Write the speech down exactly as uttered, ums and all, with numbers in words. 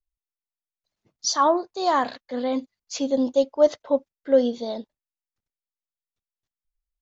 Sawl daeargryn sydd yn digwydd pob blwyddyn.